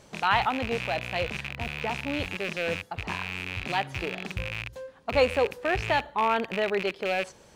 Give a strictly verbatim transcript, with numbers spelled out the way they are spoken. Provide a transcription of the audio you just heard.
buy on the Goop website that definitely deserve a pass. Let's do it. Okay, so first up on the ridiculous,